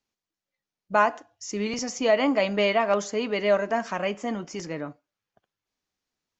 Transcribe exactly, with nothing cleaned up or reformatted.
Bat, zibilizazioaren gainbehera gauzei bere horretan jarraitzen utziz gero.